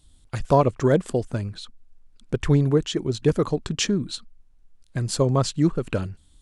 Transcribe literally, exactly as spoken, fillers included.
I thought of dreadful things, between which it was difficult to choose, and so must you have done.